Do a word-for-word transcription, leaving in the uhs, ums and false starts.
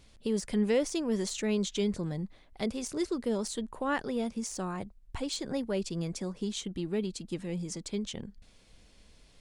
He was conversing with a strange gentleman, and his little girl stood quietly at his side, patiently waiting until he should be ready to give her his attention.